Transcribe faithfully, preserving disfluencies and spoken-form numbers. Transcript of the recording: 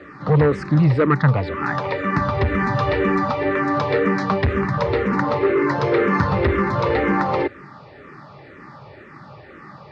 Unasikiliza matangazo haya.